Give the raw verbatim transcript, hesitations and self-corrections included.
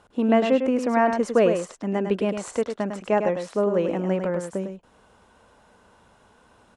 He measured these around his waist and then began to stitch them together slowly and laboriously.